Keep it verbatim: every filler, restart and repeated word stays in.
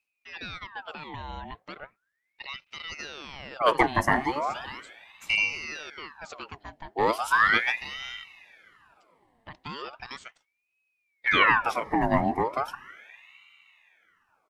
¿Qué está pasando?